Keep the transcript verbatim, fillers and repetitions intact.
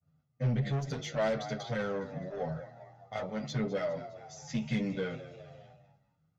And because the tribes declared war, I went to the well, seeking the